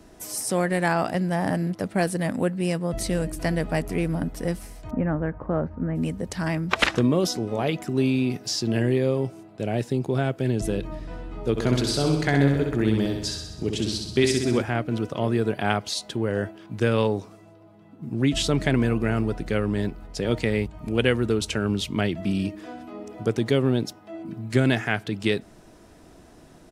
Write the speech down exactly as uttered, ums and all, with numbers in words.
sort it out, and then the president would be able to extend it by three months if, you know, they're close and they need the time. The most likely scenario that I think will happen is that they'll come to some kind of agreement, which is basically what happens with all the other apps, to where they'll reach some kind of middle ground with the government, say, okay, whatever those terms might be, but the government's gonna have to get